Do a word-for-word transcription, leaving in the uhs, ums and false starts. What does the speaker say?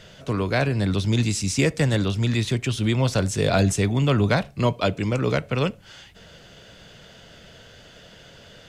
lugar en el dos mil diecisiete, en el dos mil dieciocho subimos al, al segundo lugar, no, al primer lugar, perdón.